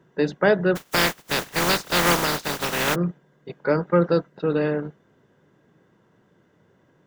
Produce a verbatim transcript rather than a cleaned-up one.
Despite the fact that he was a Roman centurion, he converted to the